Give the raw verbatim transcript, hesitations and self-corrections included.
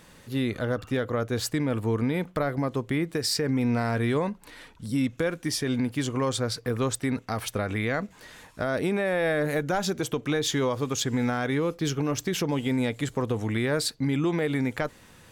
Εκεί, αγαπητοί ακροατές, στη Μελβούρνη πραγματοποιείται σεμινάριο υπέρ της ελληνικής γλώσσας εδώ στην Αυστραλία. Είναι, εντάσσεται στο πλαίσιο αυτό το σεμινάριο της γνωστής ομογενειακής πρωτοβουλίας «Μιλούμε ελληνικά».